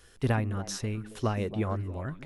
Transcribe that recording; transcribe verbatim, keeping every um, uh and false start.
Did I not say fly at yon mark?